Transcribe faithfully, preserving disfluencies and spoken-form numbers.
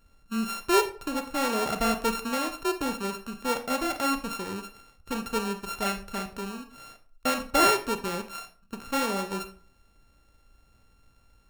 You spoke to the colonel about this nasty business before other officers, continued the staff captain, and after this, the colonel was